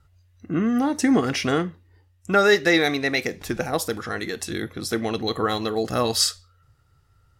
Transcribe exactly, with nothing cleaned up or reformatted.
Mm, not too much, no. No, they, they, I mean, they make it to the house they were trying to get to, because they wanted to look around their old house.